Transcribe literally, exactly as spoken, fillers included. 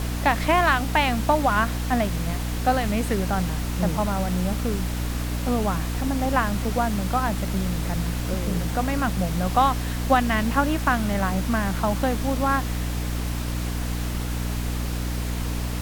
กะแค่ล้างแปรงปะวะอะไรอย่างเงี้ยก็เลยไม่ซื้อตอนนั้นแต่พอมาวันนี้ก็คือเออว่ะถ้ามันได้ล้างทุกวันมันก็อาจจะดีเหมือนกันนะมันก็ไม่หมักหมมแล้วก็วันนั้นเท่าที่ฟังในไลฟ์มาเขาเคยพูดว่า